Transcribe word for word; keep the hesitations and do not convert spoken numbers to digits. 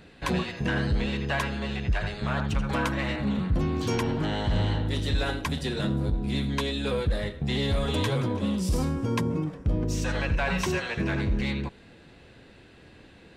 Militant, military, military, march up my hand. Mm-hmm. Vigilant, vigilant, forgive me, Lord, I did on your peace. Cemetery, cemetery, people.